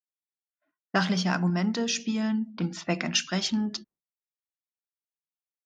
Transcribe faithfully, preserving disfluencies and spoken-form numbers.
Sachliche Argumente spielen, dem Zweck entsprechend,